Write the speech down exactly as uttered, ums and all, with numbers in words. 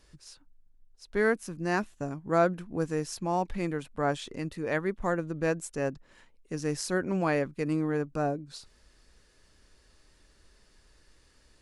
Spirits of naphtha, rubbed with a small painter's brush into every part of the bedstead, is a certain way of getting rid of bugs.